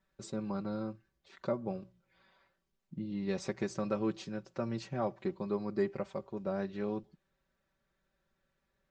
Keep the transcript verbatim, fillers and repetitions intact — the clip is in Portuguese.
semana fica bom. E essa questão da rotina é totalmente real, porque quando eu mudei para a faculdade, eu